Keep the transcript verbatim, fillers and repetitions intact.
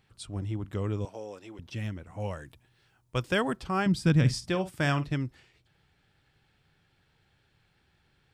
when he would go to the hole and he would jam it hard. But there were times that I still found him